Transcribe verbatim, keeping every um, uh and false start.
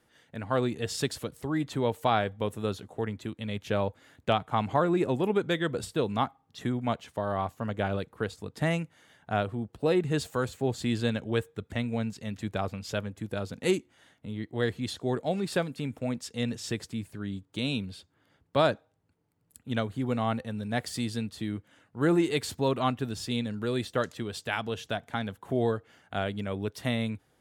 and Harley is six foot three, two oh five, both of those according to N H L dot com. Harley a little bit bigger, but still not too much far off from a guy like Chris Letang, uh, who played his first full season with the Penguins in two thousand seven, two thousand eight, where he scored only seventeen points in sixty-three games. But, you know, he went on in the next season to really explode onto the scene and really start to establish that kind of core. Uh, you know, Letang,